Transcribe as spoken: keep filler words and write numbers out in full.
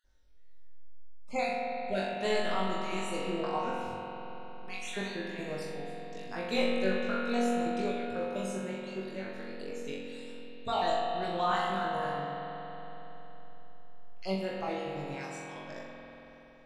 But then on the days that you're off, make sure that your day was full of something. I get their purpose, and they do have a purpose, and they do they're pretty tasty, but relying on them ends up biting you in the ass a little bit.